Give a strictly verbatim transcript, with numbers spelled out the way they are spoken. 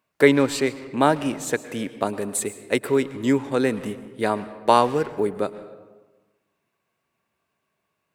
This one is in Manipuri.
ꯀꯩꯅꯣꯁꯦ ꯃꯥꯒꯤ ꯁꯛꯇꯤ ꯄꯥꯡꯒꯟꯁꯦ ꯑꯩꯈꯣꯏ ꯅ꯭ꯌꯨ ꯍꯣꯂꯦꯟꯗꯗꯤ ꯌꯥꯝ ꯄꯥꯋꯔ ꯑꯣꯏꯕ